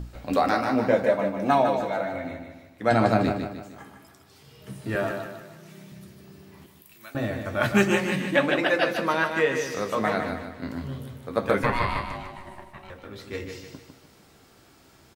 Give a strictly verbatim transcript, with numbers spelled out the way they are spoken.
Untuk anak-anak muda zaman now sekarang ini. Gimana Mas Andi? Ya. Gimana ya kata? Yang penting tetap semangat guys. Tetap semangat. Tetap terus. Terus guys.